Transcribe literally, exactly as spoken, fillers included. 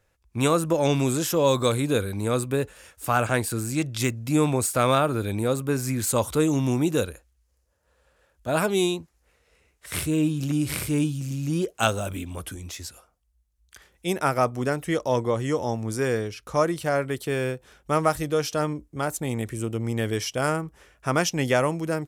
نیاز به آموزش و آگاهی داره، نیاز به فرهنگسازی جدی و مستمر داره، نیاز به زیرساخت‌های عمومی داره. برای همین خیلی خیلی عقبیم ما تو این چیزا. این عقب بودن توی آگاهی و آموزش کاری کرده که من وقتی داشتم متن این اپیزودو می نوشتم همش نگران بودم